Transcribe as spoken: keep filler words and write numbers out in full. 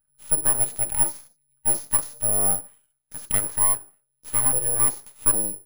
super wichtig ist, ist, dass du das Ganze zahlen lässt von